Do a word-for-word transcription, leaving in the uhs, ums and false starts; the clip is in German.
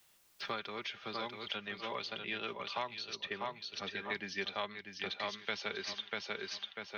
Zwei deutsche Versorgungsunternehmen veräußern ihre Übertragungssysteme, da sie realisiert haben, dass dies besser ist, besser ist, besser